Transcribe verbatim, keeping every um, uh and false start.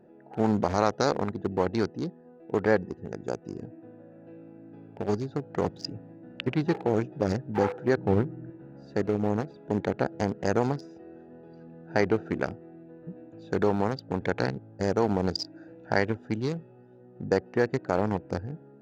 खून बाहर आता है और उनकी जो बॉडी होती है वो रेड दिखने लग जाती है। Causes of dropsy, it is caused by bacteria called Pseudomonas punctata and Aromonas hydrophila. Pseudomonas punctata and Aromonas hydrophila bacteria के कारण होता है